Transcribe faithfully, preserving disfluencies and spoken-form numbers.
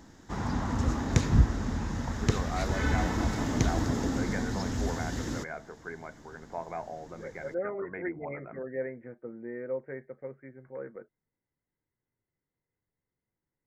I like that one. That one. But again, there's only four matchups that we have, so pretty much we're going to talk about all of them again, except for maybe one of them. We're getting just a little taste of postseason play, but